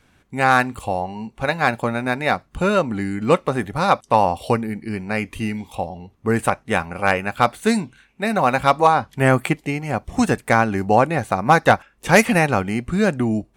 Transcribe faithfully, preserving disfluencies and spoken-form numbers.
งานของพนักงานคนนั้นๆเนี่ยเพิ่มหรือลดประสิทธิภาพต่อคนอื่นๆในทีมของบริษัทอย่างไรนะครับซึ่งแน่นอนนะครับว่าแนวคิดนี้เนี่ยผู้จัดการหรือบอสเนี่ยสามารถจะใช้คะแนนเหล่านี้เพื่อดู